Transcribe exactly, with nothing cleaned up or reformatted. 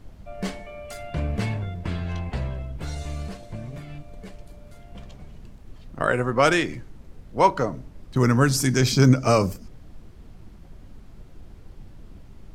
All right, everybody, welcome to an emergency edition of